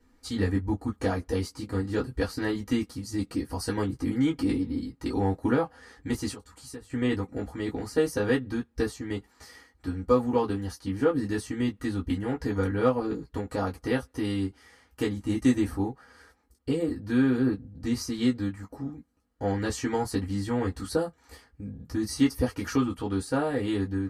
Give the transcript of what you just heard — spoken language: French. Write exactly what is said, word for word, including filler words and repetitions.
Il avait beaucoup de caractéristiques, on va dire, de personnalité qui faisaient que forcément il était unique et il était haut en couleur, mais c'est surtout qu'il s'assumait. Donc mon premier conseil, ça va être de t'assumer, de ne pas vouloir devenir Steve Jobs et d'assumer tes opinions, tes valeurs, ton caractère, tes qualités, tes défauts, et de d'essayer de, du coup, en assumant cette vision et tout ça, d'essayer de faire quelque chose autour de ça et de